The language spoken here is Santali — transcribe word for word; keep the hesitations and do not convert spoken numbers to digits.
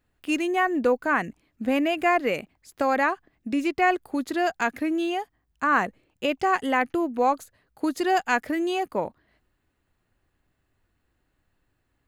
ᱠᱤᱨᱤᱧᱟᱱ ᱫᱳᱠᱟᱱ ᱵᱷᱮᱱᱮᱜᱟᱨ ᱨᱮ ᱥᱛᱚᱨᱟ, ᱰᱤᱡᱤᱴᱟᱞ ᱠᱷᱩᱪᱨᱟᱹ ᱟᱹᱠᱷᱨᱤᱧᱤᱭᱟᱹ ᱟᱨ ᱮᱴᱟᱜ ᱞᱟᱹᱴᱩ ᱵᱚᱠᱥ ᱠᱷᱩᱪᱨᱟᱹ ᱟᱹᱠᱷᱨᱤᱧᱤᱭᱟᱹ ᱠᱚ